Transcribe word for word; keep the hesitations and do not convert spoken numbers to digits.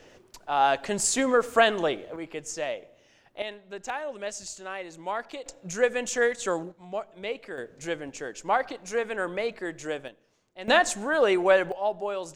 uh, consumer-friendly, we could say. And the title of the message tonight is Market-Driven Church or Maker-Driven Church. Market-driven or maker-driven. And that's really what it all boils